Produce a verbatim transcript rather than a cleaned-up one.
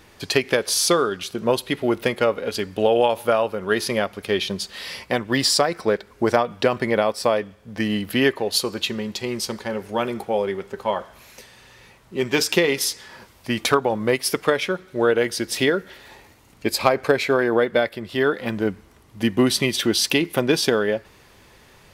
to take that surge that most people would think of as a blow-off valve in racing applications and recycle it without dumping it outside the vehicle so that you maintain some kind of running quality with the car. In this case, the turbo makes the pressure where it exits here. It's high pressure area right back in here, and the, the boost needs to escape from this area.